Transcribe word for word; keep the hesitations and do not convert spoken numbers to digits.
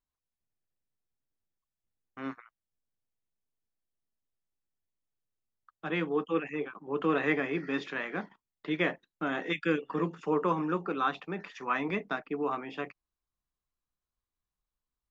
हम्म। अरे वो तो रहेगा, वो तो रहेगा ही, बेस्ट रहेगा। ठीक है। अ, एक ग्रुप फोटो हम लोग लास्ट में खिंचवाएंगे ताकि वो हमेशा